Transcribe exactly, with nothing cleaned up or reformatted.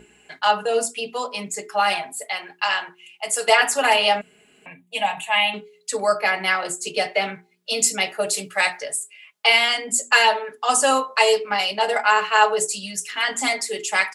of those people into clients. And, um, and so that's what I am, you know, I'm trying to work on now, is to get them into my coaching practice. And um, also I, my another aha was to use content to attract